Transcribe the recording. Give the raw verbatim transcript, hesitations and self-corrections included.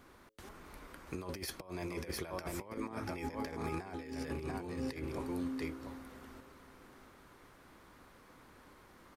No dispone ni de plataformas ni de terminales de ningún tipo.